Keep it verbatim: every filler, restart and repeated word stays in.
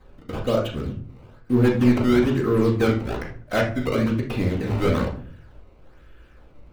The Scotchman, who had been early the Earl of Denmark, acted under the king in general.